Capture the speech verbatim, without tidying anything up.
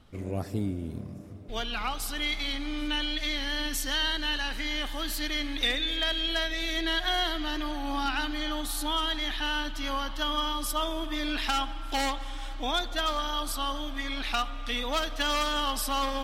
الرحيم والعصر إن الإنسان لفي خسر إلا الذين آمنوا وعملوا الصالحات وتواصوا بالحق وتواصوا بالحق وتواصوا